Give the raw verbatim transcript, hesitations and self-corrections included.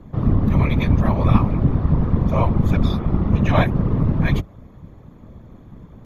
Don't want to get in trouble with that one. So, enjoy. Thank you.